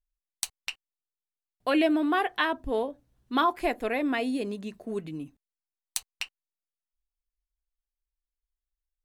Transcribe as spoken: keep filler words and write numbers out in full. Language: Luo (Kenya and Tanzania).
Olemo mar apple ma okethore ma iye nigi kudni.